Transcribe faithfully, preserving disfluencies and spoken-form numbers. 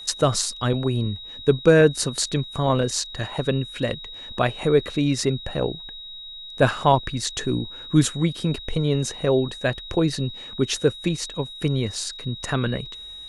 Thus, I ween, the birds of Stymphalus to heaven fled, by Heracles impelled. The harpies too, whose reeking pinions held that poison which the feast of Phineus contaminate,